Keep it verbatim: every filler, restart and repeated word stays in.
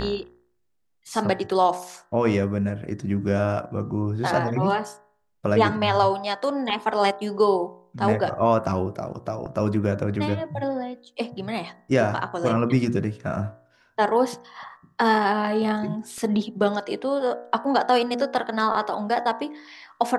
Somebody to Love. Oh iya benar, itu juga bagus. Terus ada lagi? Terus Apalagi yang tuh? mellow-nya tuh Never Let You Go. Tahu Never. gak? Oh tahu tahu tahu tahu juga tahu juga. Never Let You... Eh gimana ya? Ya Lupa aku kurang lebih gitu deh. Ha. Terus uh, yang sedih banget itu aku nggak tahu ini tuh terkenal atau enggak, tapi